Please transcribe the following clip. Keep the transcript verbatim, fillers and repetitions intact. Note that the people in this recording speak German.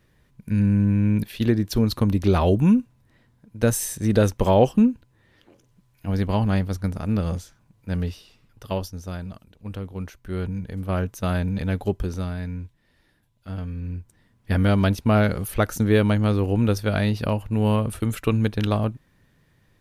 mh, viele, die zu uns kommen, die glauben, dass sie das brauchen, aber sie brauchen eigentlich was ganz anderes, nämlich draußen sein, Untergrund spüren, im Wald sein, in der Gruppe sein. Ähm, wir haben ja manchmal, flachsen wir manchmal so rum, dass wir eigentlich auch nur fünf Stunden mit den Leuten